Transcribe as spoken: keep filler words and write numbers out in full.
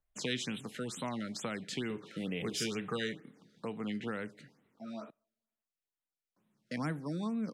Station is the first song on side two, which is a great opening track. Uh, am I wrong,